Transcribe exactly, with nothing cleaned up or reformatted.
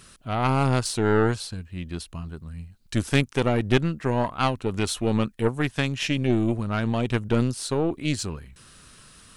"Ah, sir," said he despondently, "to think that I didn't draw out of this woman everything she knew when I might have done so easily."